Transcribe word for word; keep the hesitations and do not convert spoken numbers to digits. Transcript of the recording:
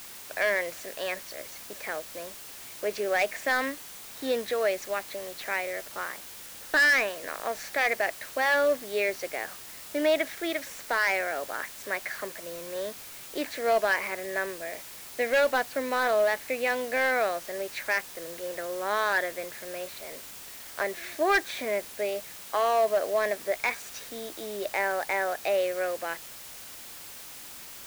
earn some answers, he tells me. Would you like some? He enjoys watching me try to reply. Fine, I'll start about twelve years ago. We made a fleet of spy robots, my company and me. Each robot had a number. The robots were modeled after young girls, and we tracked them and gained a lot of information. Unfortunately, all but one of the S T E L L A robots